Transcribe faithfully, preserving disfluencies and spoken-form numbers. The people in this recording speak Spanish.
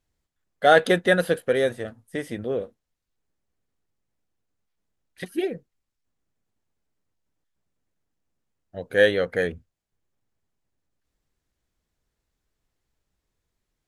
Cada quien tiene su experiencia, sí, sin duda. Sí, sí. Ok, ok.